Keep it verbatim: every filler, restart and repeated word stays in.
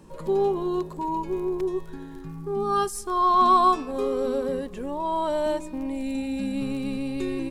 Cuckoo, the summer draweth near.